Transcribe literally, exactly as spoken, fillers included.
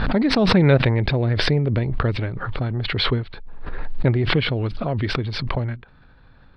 "I guess I'll say nothing until I have seen the bank president," replied Mister Swift, and the official was obviously disappointed.